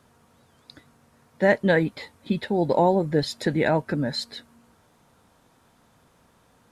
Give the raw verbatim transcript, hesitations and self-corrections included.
That night he told all of this to the alchemist.